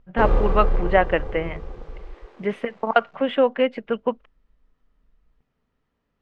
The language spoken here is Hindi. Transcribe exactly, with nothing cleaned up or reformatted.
श्रद्धापूर्वक पूजा करते हैं, जिससे बहुत खुश होकर चित्रगुप्त